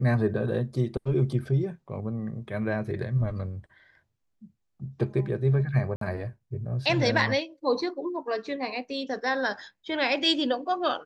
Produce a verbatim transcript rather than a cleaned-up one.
Nam thì để để chi tối ưu chi phí á, còn bên Canada thì để mà mình trực tiếp giao tiếp với khách hàng bên này á thì nó sẽ. Em thấy bạn ấy hồi trước cũng học là chuyên ngành i tê, thật ra là chuyên ngành i tê thì nó cũng có